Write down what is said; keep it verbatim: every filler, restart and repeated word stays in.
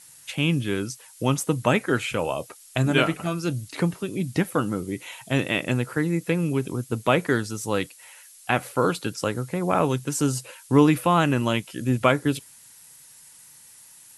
changes once the bikers show up, and then yeah. it becomes a completely different movie. And, and and the crazy thing with with the bikers is like, at first it's like, okay, wow, like this is really fun, and like these bikers